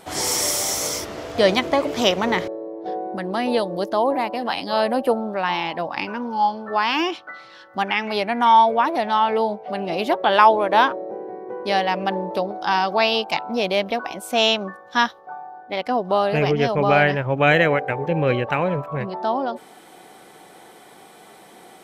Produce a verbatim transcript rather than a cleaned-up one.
Giờ nhắc tới cũng thèm á nè. Mình mới dùng bữa tối ra các bạn ơi. Nói chung là đồ ăn nó ngon quá. Mình ăn bây giờ nó no quá trời no luôn. Mình nghĩ rất là lâu rồi đó. Giờ là mình trụng à, quay cảnh về đêm cho các bạn xem ha. Đây là cái hồ bơi, các bạn thấy hồ, hồ bơi nè. Hồ bơi đây hoạt động tới mười giờ tối nè các bạn. mười giờ tối luôn.